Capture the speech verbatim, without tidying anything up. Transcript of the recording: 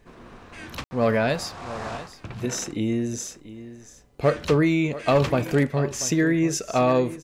Well, guys, well, guys, this is is part three of my three-part series of